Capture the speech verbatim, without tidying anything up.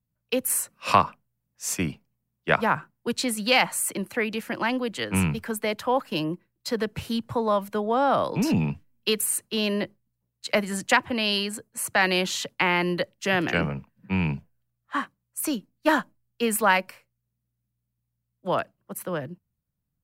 It's ha, si, ya. Yeah, which is yes in three different languages mm. because they're talking to the people of the world. Mm. It's in it is Japanese, Spanish, and German. German. Mm. Ha, si, ya is like what? What's the word?